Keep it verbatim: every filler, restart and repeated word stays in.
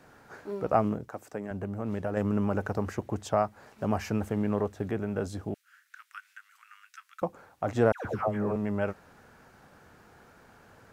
በጣም ከፍተኛ እንደሚሆን ሜዳ ላይ ምንም መለከተም ሽኩቻ ለማሸነፍ የሚኖረው ትግል እንደዚሁ ከባድ እንደሚሆን ነው የምንጠብቀው አልጄሪያ ከካሜሩን የሚመር